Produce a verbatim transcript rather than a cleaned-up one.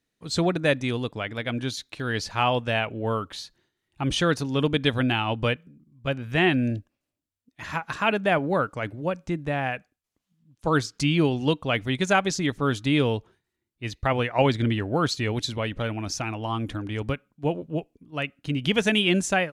So what did that deal look like? Like, I'm just curious how that works. I'm sure it's a little bit different now, but but then how, how did that work? Like, what did that first deal look like for you? Because obviously your first deal is probably always going to be your worst deal, which is why you probably want to sign a long-term deal. But what, what, like, can you give us any insight